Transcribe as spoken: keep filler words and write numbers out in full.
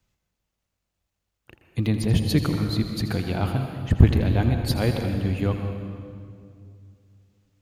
In den sechziger und siebziger Jahren spielte er lange Zeit am New York